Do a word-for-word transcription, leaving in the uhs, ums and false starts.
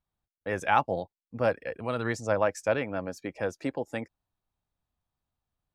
is Apple. But one of the reasons I like studying them is because people think